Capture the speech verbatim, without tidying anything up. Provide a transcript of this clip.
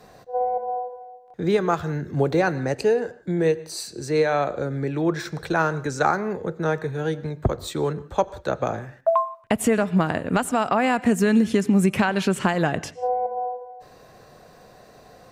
Wir machen modernen Metal mit sehr äh, melodischem, klaren Gesang und einer gehörigen Portion Pop dabei. Erzähl doch mal, was war euer persönliches musikalisches Highlight?